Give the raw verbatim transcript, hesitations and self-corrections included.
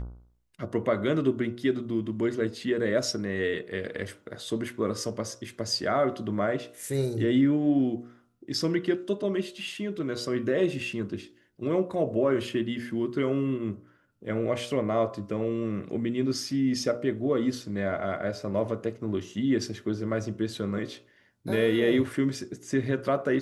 a propaganda do brinquedo do, do Buzz Lightyear é essa, né? É, é- é sobre exploração pa- espacial e tudo mais. E Sim. aí o. E são brinquedos totalmente distintos, né? São ideias distintas. Um é um cowboy, um xerife, o outro é um, é um astronauta. Então o menino se, se apegou a isso, né? A, a essa nova tecnologia, essas coisas mais impressionantes, né? E aí o Ah, filme se, se retrata